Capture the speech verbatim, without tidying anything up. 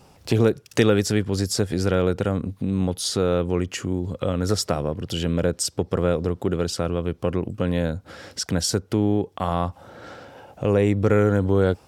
Těhle, ty levicové pozice v Izraeli teda moc voličů nezastává, protože Merec poprvé od roku devadesát dva vypadl úplně z Knesetu a Labour, nebo jak